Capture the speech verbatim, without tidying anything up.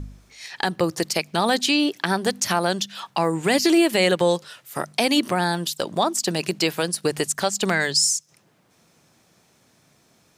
And both the technology and the talent are readily available for any brand that wants to make a difference with its customers.